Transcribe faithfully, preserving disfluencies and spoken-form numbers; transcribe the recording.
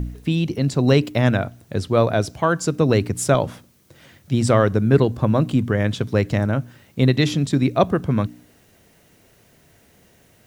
feed into Lake Anna, as well as parts of the lake itself. These are the Middle Pamunkey branch of Lake Anna, in addition to the Upper Pamunkey